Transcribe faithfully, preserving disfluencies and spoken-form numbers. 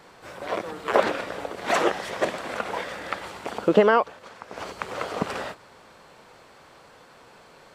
Who came out?